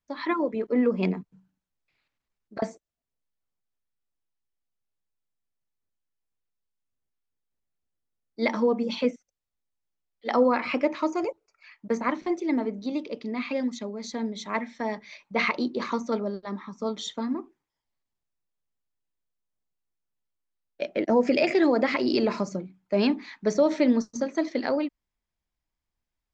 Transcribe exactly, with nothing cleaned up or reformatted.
الصحراء وبيقول له هنا. بس لا هو بيحس. لا هو حاجات حصلت، بس عارفه انت لما بتجيلك اكنها حاجه مشوشه، مش عارفه ده حقيقي حصل ولا ما حصلش، فاهمه؟ هو في الاخر هو ده حقيقي اللي حصل، تمام، بس هو في المسلسل في الاول.